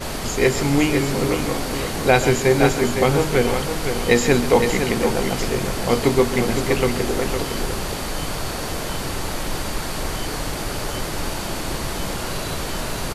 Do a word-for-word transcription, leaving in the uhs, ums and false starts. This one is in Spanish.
es muy, es muy las escenas que pasan, pero es el toque que le da la escena. ¿O tú qué opinas? ¿Qué es lo que te da?